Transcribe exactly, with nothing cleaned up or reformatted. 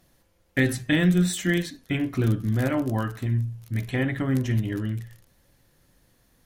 Its industries include metalworking, mechanical engineering.